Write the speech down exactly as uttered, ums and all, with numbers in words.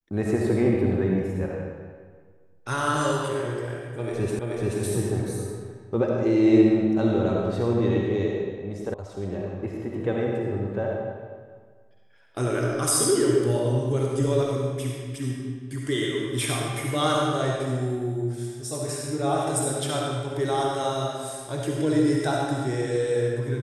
Nel senso che io intendo dai mister. Ah, ok, ok, va Cioè, bene, va cioè, bene, giusto giusto. vabbè, ehm, allora possiamo dire che mister assomiglia esteticamente secondo te? Allora, assomiglia un po' a un Guardiola con più, più- più pelo, diciamo, più barba e più, non so, questa figura alta, slanciata, un po' pelata, anche un po' le idee tattiche un pochino